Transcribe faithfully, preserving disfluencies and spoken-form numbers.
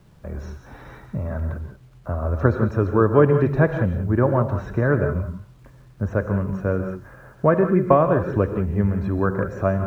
And uh, the first one says, we're avoiding detection. We don't want to scare them. The second one says, why did we bother selecting humans who work at science